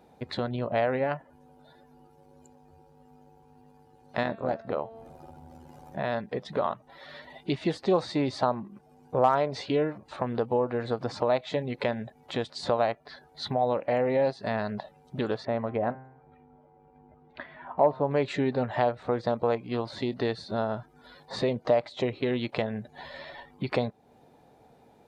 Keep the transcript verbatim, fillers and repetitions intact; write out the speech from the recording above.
into a new area and let go, and it's gone. If you still see some lines here from the borders of the selection, you can just select smaller areas and do the same again. Also make sure you don't have, for example, like you'll see this uh, same texture here. You can you can